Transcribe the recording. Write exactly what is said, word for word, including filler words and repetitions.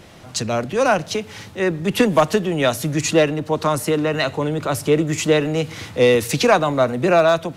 Diyorlar ki bütün Batı dünyası güçlerini, potansiyellerini, ekonomik askeri güçlerini, fikir adamlarını bir araya toplayacak.